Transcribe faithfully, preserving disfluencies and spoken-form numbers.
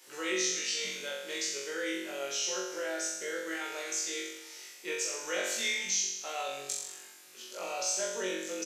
gradation machine that makes the very uh, short grass, bare ground landscape. It's a refuge um, uh, separated from the